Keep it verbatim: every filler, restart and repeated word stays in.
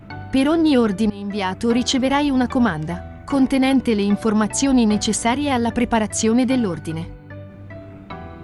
Per ogni ordine inviato riceverai una comanda, contenente le informazioni necessarie alla preparazione dell'ordine.